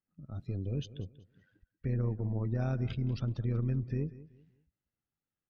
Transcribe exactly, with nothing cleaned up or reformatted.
haciendo esto. Pero como ya dijimos anteriormente,